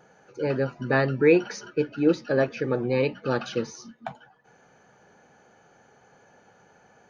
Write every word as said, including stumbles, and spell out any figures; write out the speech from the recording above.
Instead of band brakes, it used electromagnetic clutches.